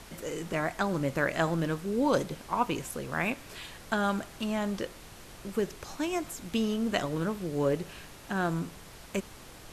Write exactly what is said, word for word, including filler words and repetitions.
They're element, they're element of wood, obviously, right? Um, and with plants being the element of wood, um, it,